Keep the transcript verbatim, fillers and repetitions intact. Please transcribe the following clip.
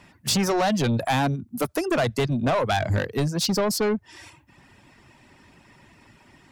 She's a legend, and the thing that I didn't know about her is that she's also